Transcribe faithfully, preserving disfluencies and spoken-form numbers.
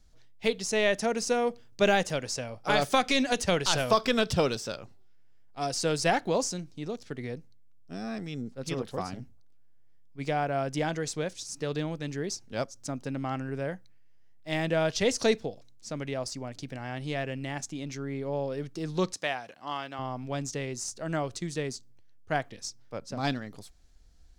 Hate to say I told her so, but I told her so. Uh, I fucking a told her so. I fucking a told her so. Uh, so Zach Wilson, he looked pretty good. Uh, I mean, That's he looked fine. Him. We got uh, DeAndre Swift, still dealing with injuries. Yep. Something to monitor there. And uh, Chase Claypool, somebody else you want to keep an eye on. He had a nasty injury. Oh, it, it looked bad on um, Wednesday's, or no, Tuesday's practice. But so. minor ankles.